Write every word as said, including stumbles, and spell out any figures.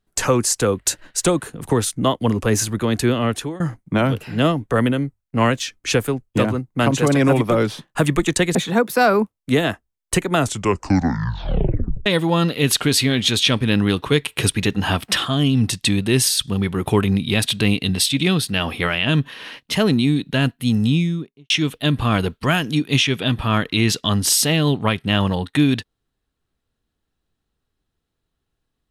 totes stoked. Stoke, of course, not one of the places we're going to on our tour. No. No, Birmingham, Norwich, Sheffield, Dublin, yeah. Manchester. I'm twenty in all of those. Have you booked your tickets? I should hope so. Yeah. Ticketmaster dot co dot U K. Hey everyone, it's Chris here, just jumping in real quick because we didn't have time to do this when we were recording yesterday in the studios. Now here I am telling you that the new issue of Empire, the brand new issue of Empire, is on sale right now and all good.